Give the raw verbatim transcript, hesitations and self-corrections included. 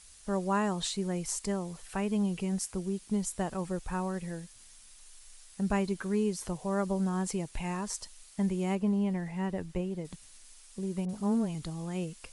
For a while she lay still, fighting against the weakness that overpowered her, and by degrees the horrible nausea passed and the agony in her head abated, leaving only a dull ache.